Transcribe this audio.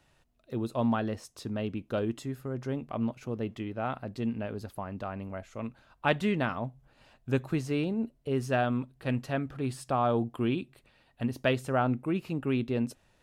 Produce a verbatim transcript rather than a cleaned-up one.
it was on my list to maybe go to for a drink, but I'm not sure they do that. I didn't know it was a fine dining restaurant. I do now. The cuisine is um, contemporary style Greek, and it's based around Greek ingredients.